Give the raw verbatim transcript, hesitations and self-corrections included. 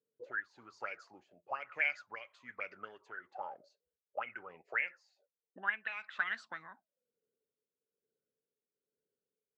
Military Suicide Solution podcast brought to you by the Military Times. I'm Dwayne France. And I'm Doc Shauna Springer.